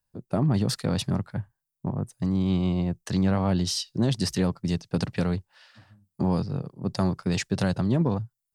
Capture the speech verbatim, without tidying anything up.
Там майорская восьмерка. Вот. Они тренировались, знаешь, где стрелка, где это Петр Первый? Uh-huh. Вот. Вот там, когда еще Петра там не было,